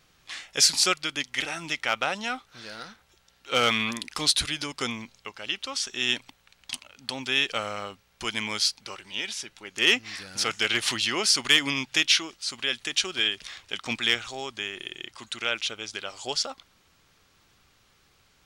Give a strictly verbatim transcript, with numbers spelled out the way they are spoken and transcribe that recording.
Es un sorto de grande cabaña yeah. um, construido con eucaliptos y donde uh, podemos dormir, se puede, yeah. un sorto de refugio sobre un techo, sobre el techo de, del complejo de cultural Chávez de la Rosa.